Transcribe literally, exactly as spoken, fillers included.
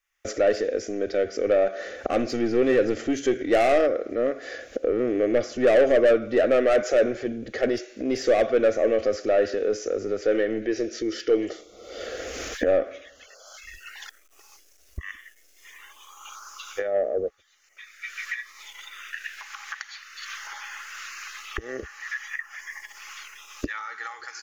das gleiche essen mittags oder abends sowieso nicht. Also Frühstück, ja, ne, machst du ja auch, aber die anderen Mahlzeiten für, kann ich nicht so ab, wenn das auch noch das gleiche ist. Also das wäre mir irgendwie ein bisschen zu stumpf. Ja. Ja, also. Ja, genau, kannst